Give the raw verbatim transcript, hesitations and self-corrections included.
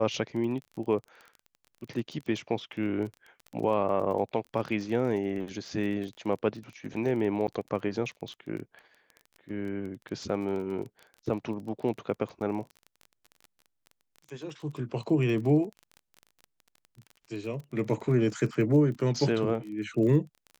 à chaque minute pour euh, toute l'équipe. Et je pense que moi, en tant que Parisien, et je sais, tu m'as pas dit d'où tu venais, mais moi, en tant que Parisien, je pense que, que, que ça me, ça me touche beaucoup, en tout cas personnellement. Déjà, je trouve que le parcours, il est beau. Déjà, le parcours, il est très très beau. Et peu C'est importe où vrai. ils échoueront,